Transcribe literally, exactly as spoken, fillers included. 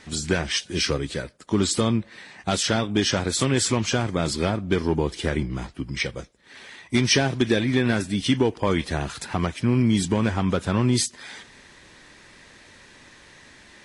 دشت اشاره کرد. گلستان از شرق به شهرستان اسلام شهر و از غرب به رباط کریم محدود می شود. این شهر به دلیل نزدیکی با پایتخت همکنون میزبان هموطنانی است